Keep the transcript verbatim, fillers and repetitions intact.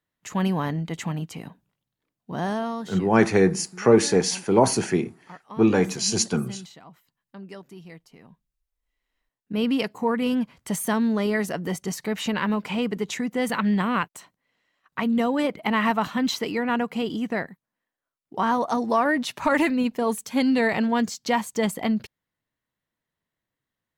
twenty-one to twenty-two. Well, and Whitehead's process philosophy were later systems. I'm guilty here too. Maybe according to some layers of this description, I'm okay, but the truth is I'm not. I know it, and I have a hunch that you're not okay either. While a large part of me feels tender and wants justice and